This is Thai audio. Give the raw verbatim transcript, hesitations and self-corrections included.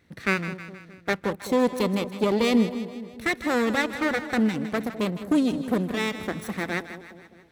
ค่ะปรากฏชื่อเจเน็ตเยเลนถ้าเธอได้เข้ารับตำแหน่งก็จะเป็นผู้หญิงคนแรกของสหรัฐ